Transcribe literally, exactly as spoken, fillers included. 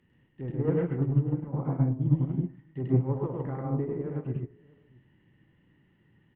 Der Lehrstuhl vor einem Hiwi, der die Hausaufgaben beerdigt.